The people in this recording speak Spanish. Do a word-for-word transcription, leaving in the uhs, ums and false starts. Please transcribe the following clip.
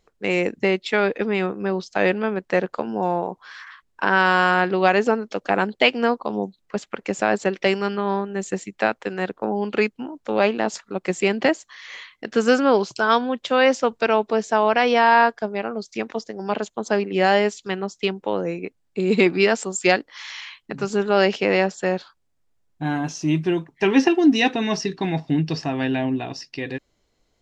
Eh, de hecho, eh, me, me gusta irme a meter como a lugares donde tocaran tecno, como pues porque sabes, el tecno no necesita tener como un ritmo, tú bailas lo que sientes. Entonces me gustaba mucho eso, pero pues ahora ya cambiaron los tiempos, tengo más responsabilidades, menos tiempo de eh, vida social, entonces lo dejé de hacer. Ah, sí, pero tal vez algún día podemos ir como juntos a bailar a un lado si quieres.